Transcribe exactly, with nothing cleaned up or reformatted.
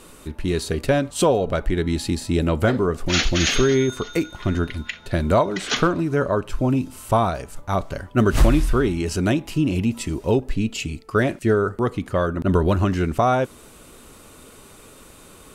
P S A ten, sold by P W C C in November of twenty twenty-three for eight hundred ten dollars. Currently, there are twenty-five out there. Number twenty-three is a nineteen eighty-two O P G Grant Fuhr rookie card, number one hundred five.